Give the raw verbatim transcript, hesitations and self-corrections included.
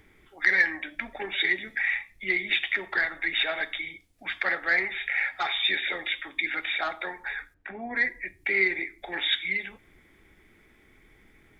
grande do Conselho, e é isto que eu quero deixar aqui os parabéns à Associação Desportiva de Sátão por ter conseguido